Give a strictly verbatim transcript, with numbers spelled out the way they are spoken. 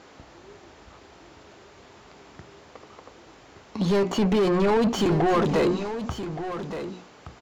Я тебе не уйти гордой